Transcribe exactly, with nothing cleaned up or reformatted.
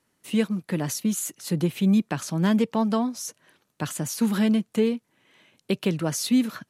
affirme que la Suisse se définit par son indépendance, par sa souveraineté et qu'elle doit suivre